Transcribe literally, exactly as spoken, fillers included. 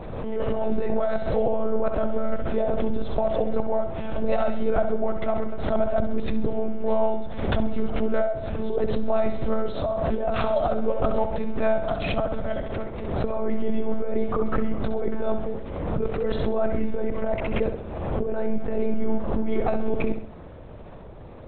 Here on the west or whatever, yeah, to the spot of the world. And we are here at the World Government Summit and we see the whole world come here to that. So it's vice versa, yeah, how I will adopting that at Sharp Factory. So I will give you a very concrete two examples. The first one is very practical. When I'm telling you we are looking